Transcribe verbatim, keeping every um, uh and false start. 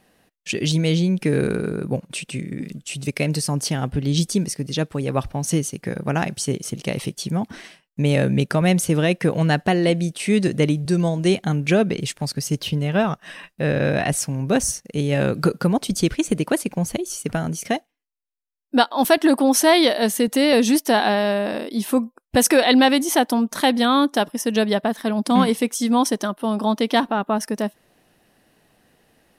J'imagine que bon, tu, tu, tu devais quand même te sentir un peu légitime, parce que déjà, pour y avoir pensé, c'est que voilà, et puis c'est, c'est le cas effectivement. Mais, euh, mais quand même, c'est vrai qu'on n'a pas l'habitude d'aller demander un job, et je pense que c'est une erreur, euh, à son boss. Et euh, g- comment tu t'y es pris ? C'était quoi ces conseils, si c'est pas indiscret ? Bah, en fait, le conseil, c'était juste, euh, il faut, parce que elle m'avait dit, ça tombe très bien, t'as pris ce job il y a pas très longtemps. Mmh. Effectivement, c'était un peu un grand écart par rapport à ce que t'as fait.